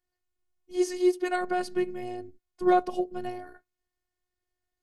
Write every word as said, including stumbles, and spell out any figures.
He's he's been our best big man throughout the Holtmann era.